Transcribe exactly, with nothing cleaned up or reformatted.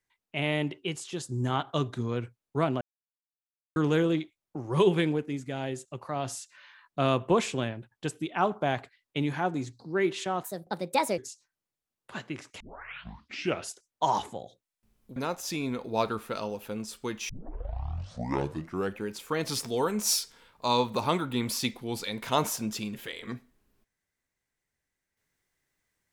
and it's just not a good run. Like you're literally roving with these guys across uh, bushland, just the outback, and you have these great shots of, of the deserts, but these just awful. Not seen Water for Elephants, which forgot the director. It's Francis Lawrence of the Hunger Games sequels and Constantine fame.